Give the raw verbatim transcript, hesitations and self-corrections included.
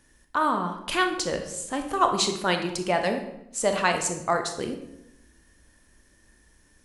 "Ah, Countess, I thought we should find you together," said Hyacinth archly.